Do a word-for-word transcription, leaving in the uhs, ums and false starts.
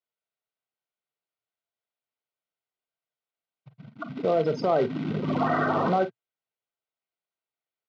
So as I say, no